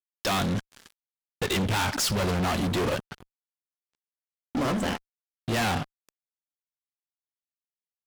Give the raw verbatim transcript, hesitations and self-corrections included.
done that impacts whether or not you do it. Love that. Yeah.